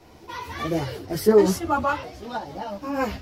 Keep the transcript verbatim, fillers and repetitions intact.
Ada, asyik. Asyik baba. Ah.